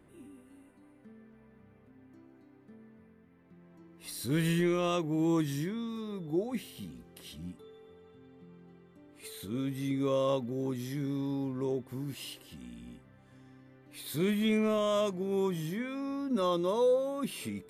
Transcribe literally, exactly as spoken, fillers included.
羊がごじゅうごひき、羊がごじゅうろくひき、羊がごじゅうななひき。